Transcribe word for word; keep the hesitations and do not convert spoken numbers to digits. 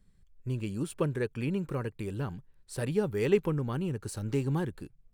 நீங்க யூஸ் பண்ற cleaning product எல்லாம் சரியா வேலை பண்ணுமான்னு எனக்கு சந்தேகமா இருக்கு.